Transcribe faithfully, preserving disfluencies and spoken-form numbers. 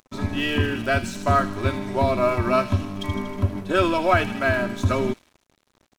Years that sparkling water rushed till the white man stole